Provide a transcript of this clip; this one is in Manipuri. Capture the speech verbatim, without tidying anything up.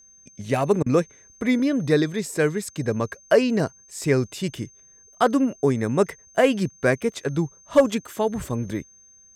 ꯌꯥꯕ ꯉꯝꯂꯣꯏ! ꯄ꯭ꯔꯤꯃꯤꯌꯝ ꯗꯦꯂꯤꯚꯔꯤ ꯁꯔꯚꯤꯁꯀꯤꯗꯃꯛ ꯑꯩꯅ ꯁꯦꯜ ꯊꯤꯈꯤ, ꯑꯗꯨꯝ ꯑꯣꯏꯅꯃꯛ ꯑꯩꯒꯤ ꯄꯦꯀꯦꯖ ꯑꯗꯨ ꯍꯧꯖꯤꯛ ꯐꯥꯎꯕ ꯐꯪꯗ꯭ꯔꯤ!